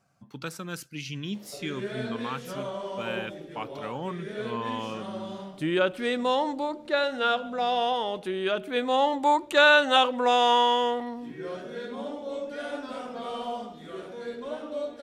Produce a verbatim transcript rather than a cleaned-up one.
Puteți să ne sprijiniți prin donații pe Patreon. Tu as tué mon beau canard blanc, tu as tué mon beau canard blanc. Tu as tué mon